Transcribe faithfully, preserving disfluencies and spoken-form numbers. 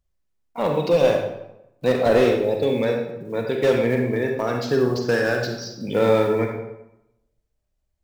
हाँ वो तो है। नहीं अरे मैं तो मैं मैं तो क्या, मेरे मेरे पांच छह दोस्त हैं यार जिस अ, मैं